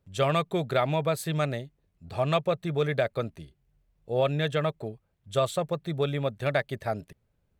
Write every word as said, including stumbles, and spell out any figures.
ଜଣକୁ ଗ୍ରାମବାସୀମାନେ ଧନପତି ବୋଲି ଡାକନ୍ତି ଓ ଅନ୍ୟ ଜଣକୁ ଯଶପତି ବୋଲି ମଧ୍ୟ ଡାକିଥାନ୍ତି ।